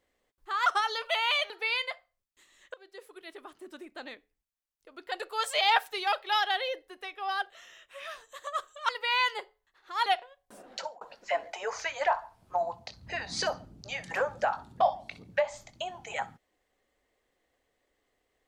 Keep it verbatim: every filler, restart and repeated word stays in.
Alvin! Du får gå ner till vattnet och titta nu. Kan du gå och se efter? Jag klarar inte, tänk om han... Alvin! Hallå! Tåg femtiofyra mot Husum, Njurunda och Västindien.